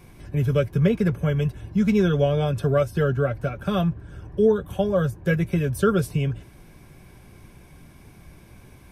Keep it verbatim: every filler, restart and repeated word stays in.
And if you'd like to make an appointment, you can either log on to russ darrow direct dot com or call our dedicated service team